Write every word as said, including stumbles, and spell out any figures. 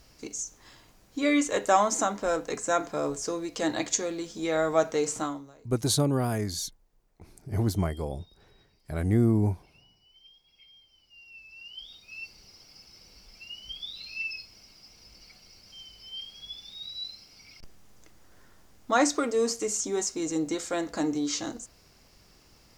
Yes. Here is a downsampled example so we can actually hear what they sound like. But the sunrise, it was my goal. And I knew... Mice produced these U S Vs in different conditions.